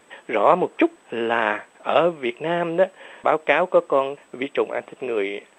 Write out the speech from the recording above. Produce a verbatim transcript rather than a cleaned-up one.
Rõ một chút là ở Việt Nam đó, báo cáo có con vi trùng ăn thịt người